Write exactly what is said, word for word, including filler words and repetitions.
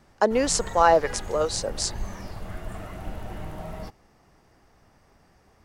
A new supply of explosives.